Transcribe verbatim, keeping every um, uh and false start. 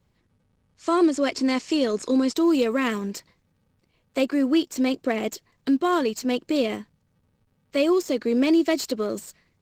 Farmers worked in their fields almost all year round. They grew wheat to make bread and barley to make beer. They also grew many vegetables,